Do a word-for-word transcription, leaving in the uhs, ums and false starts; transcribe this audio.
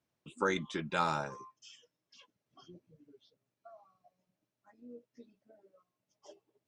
Afraid to die.